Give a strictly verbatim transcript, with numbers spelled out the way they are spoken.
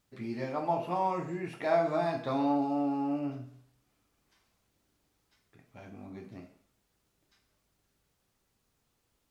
Puis les ramassons jusqu'à vingt ans. Puis frère mon guetin.